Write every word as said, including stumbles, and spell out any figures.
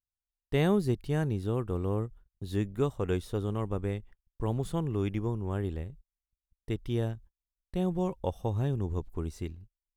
তেওঁ যেতিয়া নিজৰ দলৰ যোগ্য সদস্যজনৰ বাবে প্ৰমোচন লৈ দিব নোৱাৰিলে তেতিয়া তেওঁ বৰ অসহায় অনুভৱ কৰিছিল।